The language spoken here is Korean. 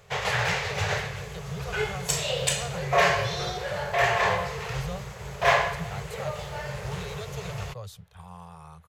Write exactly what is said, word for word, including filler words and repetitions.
그래서 참 많지 않아요. 오히려 이런 쪽에 가까웠습니다. 아,